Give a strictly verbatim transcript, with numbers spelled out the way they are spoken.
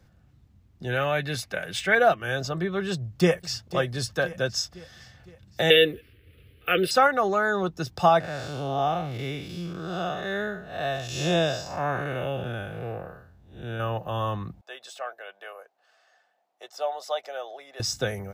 You know, I just, uh, straight up, man, some people are just dicks. Dick, like, just, that. Dicks, that's, dicks, dicks. And I'm starting to learn with this podcast. You know, um, they just aren't going to do it. It's almost like an elitist thing.